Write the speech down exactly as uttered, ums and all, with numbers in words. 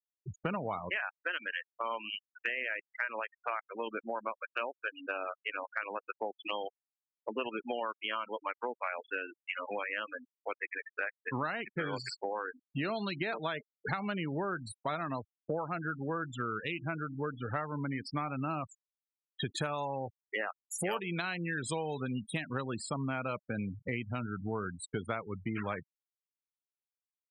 It's been a while. Yeah, it's been a minute. Um, today I kind of like to talk a little bit more about myself and, uh, you know, kind of let the folks know a little bit more beyond what my profile says, you know, who I am and what they can expect. And right, because you only get like how many words, I don't know, four hundred words or eight hundred words or however many, it's not enough to tell yeah. forty-nine yep. years old, and you can't really sum that up in eight hundred words because that would be like